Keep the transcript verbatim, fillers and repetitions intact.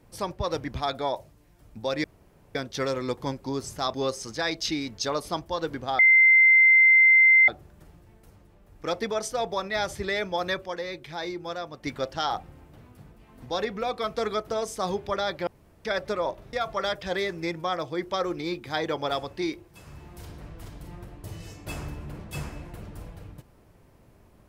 संपद विभाग बरी अंचल लोकंकु साबुआ सजाइछि जल संपद विभाग। प्रतिवर्ष बन्या आसिले मने पड़े घाई मरामती कथा। बरी ब्लॉक अंतर्गत साहुपड़ा पंचायतर पड़ा ठारे निर्माण होई पारुनी घाईर मरामती।